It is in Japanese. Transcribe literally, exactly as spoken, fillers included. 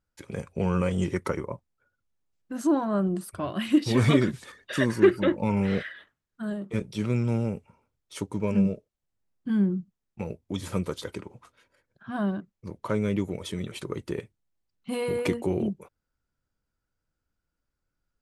ですよね。オンライン英会話。そうなんですか。知らなかっそうそうそう。あの、いた。はい。や、自分の職場うん。の、うん。まあ、おじさんたちだけど、は海外旅行が趣味の人がいて、い。もうへえ、いい。結構